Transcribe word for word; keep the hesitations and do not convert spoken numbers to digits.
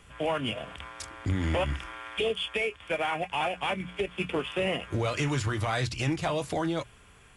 California. Mm. Well, it states that I, I, I'm fifty percent. Well, it was revised in California.